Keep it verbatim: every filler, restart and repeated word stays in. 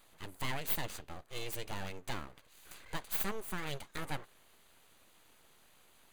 a very sociable, easygoing dog. But some find other